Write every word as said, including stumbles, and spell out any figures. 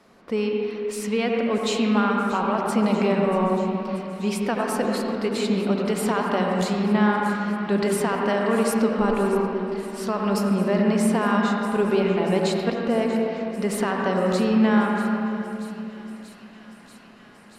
Ty, Svět očima Pavla Cinegého. Výstava se uskuteční od desátého října do desátého listopadu. Slavnostní vernisáž proběhne ve čtvrtek desátého října